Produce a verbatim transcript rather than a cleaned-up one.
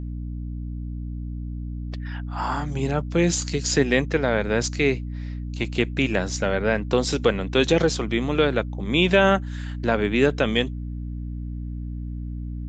Ah, mira, pues qué excelente. La verdad es que, que qué pilas, la verdad. Entonces, bueno, entonces ya resolvimos lo de la comida, la bebida también.